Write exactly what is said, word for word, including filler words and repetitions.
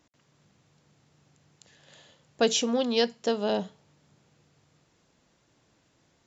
почему нет тв